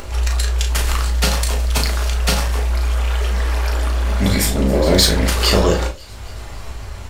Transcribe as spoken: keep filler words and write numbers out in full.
Looking for the noise, I'm gonna kill it.